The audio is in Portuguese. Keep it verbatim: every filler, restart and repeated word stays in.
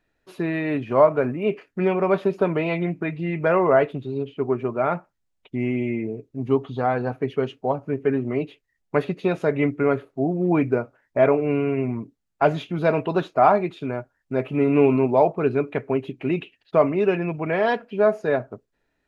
você joga ali, me lembrou bastante também a gameplay de Battle Right, não sei se você chegou a jogar, que um jogo que já, já fechou as portas, infelizmente, mas que tinha essa gameplay mais fluida, era um... as skills eram todas target, né? Né? Que nem no, no LoL, por exemplo, que é point and click, só mira ali no boneco e já acerta.